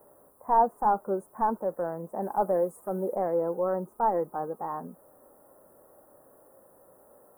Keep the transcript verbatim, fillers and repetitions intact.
Tav Falco's Panther Burns and others from the area were inspired by the band.